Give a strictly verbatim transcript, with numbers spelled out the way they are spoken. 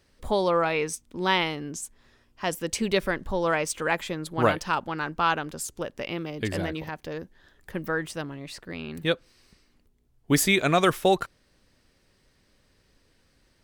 polarized lens has the two different polarized directions, one right. on top, one on bottom, to split the image, exactly. and then you have to converge them on your screen. Yep. We see another full